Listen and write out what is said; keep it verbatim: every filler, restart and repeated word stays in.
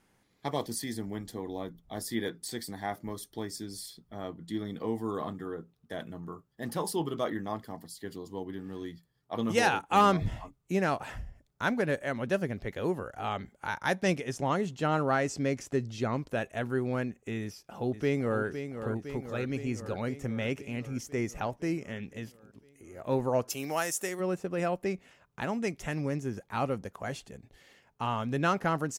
How about the season win total? I, I see it at six and a half most places, uh, dealing over or under at that number. And tell us a little bit about your non-conference schedule as well. We didn't really, I don't know. Yeah, um, you know, I'm gonna, I'm definitely gonna pick over. Um, I, I think as long as John Rice makes the jump that everyone is hoping, is or, hoping or pro- proclaiming or he's or going to make, and he stays healthy and is overall team-wise stay relatively healthy, I don't think ten wins is out of the question. Um, the non-conference